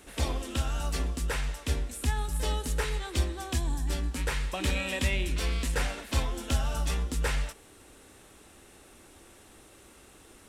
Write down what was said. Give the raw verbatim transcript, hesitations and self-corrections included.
Bangladesh.